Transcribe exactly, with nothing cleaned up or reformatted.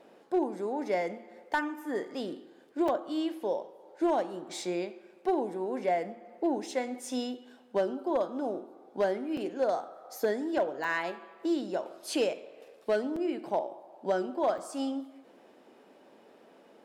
不如人，当自砺。若衣服，若饮食，不如人，勿生戚。闻过怒，闻欲乐，损有来，益有却。闻欲恐，闻过心。